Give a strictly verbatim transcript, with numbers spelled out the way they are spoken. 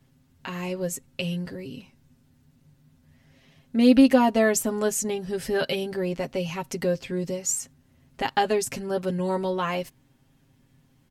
I was angry. Maybe, God, there are some listening who feel angry that they have to go through this, that others can live a normal life.